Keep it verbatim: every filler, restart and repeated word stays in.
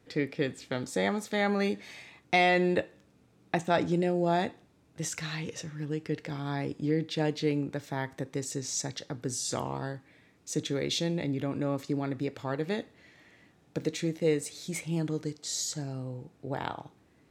two kids from Sam's family. And I thought, you know what? This guy is a really good guy. You're judging the fact that this is such a bizarre situation and you don't know if you want to be a part of it. But the truth is, he's handled it so well.